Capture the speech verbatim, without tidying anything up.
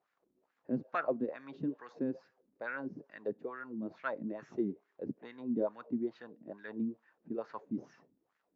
As part of the admission process, parents and the children must write an essay explaining their motivation and learning philosophies.